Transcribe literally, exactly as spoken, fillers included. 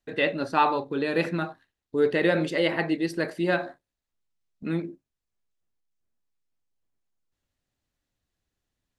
بتاعتنا صعبه وكليه رخمه، وتقريبا مش اي حد بيسلك فيها. م-